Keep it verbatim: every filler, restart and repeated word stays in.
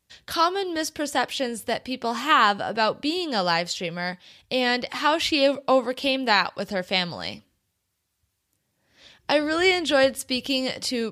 common misperceptions that people have about being a live streamer, and how she overcame that with her family. I really enjoyed speaking to